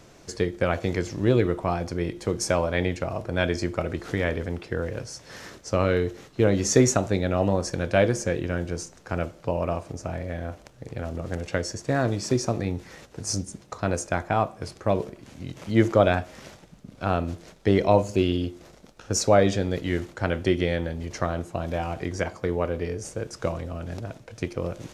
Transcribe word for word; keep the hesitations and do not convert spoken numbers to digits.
that I think is really required to be to excel at any job, and that is you've got to be creative and curious. So, you know, you see something anomalous in a data set, you don't just kind of blow it off and say, yeah, you know, I'm not going to trace this down. You see something that doesn't kind of stack up, there's probably, you've got to um, be of the persuasion that you kind of dig in and you try and find out exactly what it is that's going on in that particular